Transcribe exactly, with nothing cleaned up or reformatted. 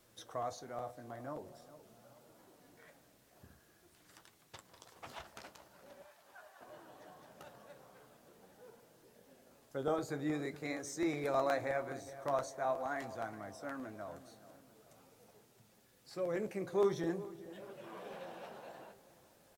Just cross it off in my notes. For those of you that can't see, all I have is crossed out lines on my sermon notes. So in conclusion,